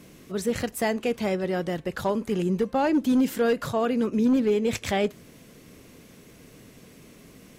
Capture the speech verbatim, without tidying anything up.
Aber sicher zu Ende geht, haben wir ja der bekannte Lindenbaum, deine Freude, Karin, und meine Wenigkeit.